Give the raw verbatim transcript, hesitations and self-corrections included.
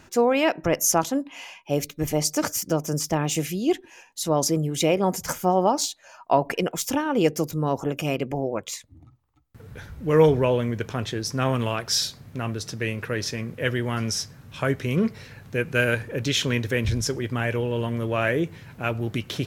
Victoria, Brett Sutton, heeft bevestigd dat een stage vier, zoals in Nieuw-Zeeland het geval was, ook in Australië tot de mogelijkheden behoort. We're all rolling with the punches. No one likes numbers to be increasing. Everyone's hoping that the additional interventions that we've made all along the way uh, will be kick